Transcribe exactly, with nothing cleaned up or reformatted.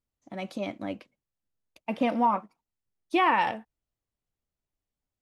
and I can't, like I can't walk. Yeah.